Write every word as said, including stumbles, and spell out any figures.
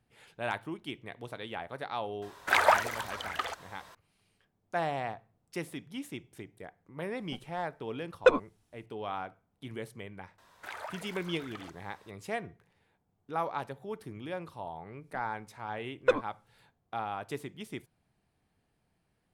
หลายๆธุรกิจเนี่ยบริษัทใหญ่ๆก็จะเอาการนี้มาใช้กันนะฮะแต่เจ็ดสิบ ยี่สิบ สิบเนี่ยไม่ได้มีแค่ตัวเรื่องของไอตัว investment นะจริงๆมันมีอย่างอื่นอีกนะฮะอย่างเช่นเราอาจจะพูดถึงเรื่องของการใช้นะครับเจ็ดสิบ ยี่สิบ